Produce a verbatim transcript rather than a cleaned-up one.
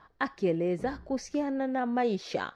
akieleza kuhusiana na maisha